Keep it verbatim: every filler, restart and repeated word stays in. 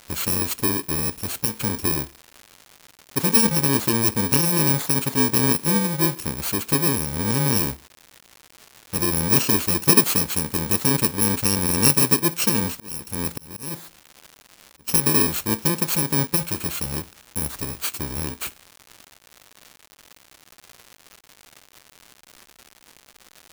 Assessed a prescription code. If you don't have anything you can buy instinctively, then it only process to rely on manual. Although in this case I could have said something different at one time or another that would change the outcome of all this. The trouble is, we think of something better to say after it's too late.